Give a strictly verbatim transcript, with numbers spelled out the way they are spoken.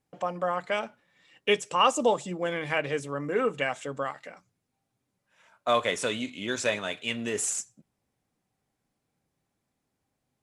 up on Braca. It's possible he went and had his removed after Braca. Okay, so you, you're saying like in this